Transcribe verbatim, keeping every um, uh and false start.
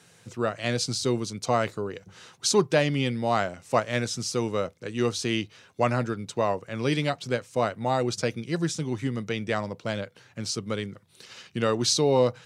throughout Anderson Silva's entire career. We saw Damian Maia fight Anderson Silva at U F C one twelve, and leading up to that fight, Maia was taking every single human being down on the planet and submitting them. You know, we saw